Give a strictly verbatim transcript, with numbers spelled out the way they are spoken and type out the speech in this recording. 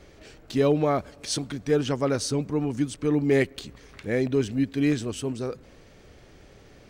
que, é uma, que são critérios de avaliação promovidos pelo M E C. Né? Em dois mil e treze, nós fomos a,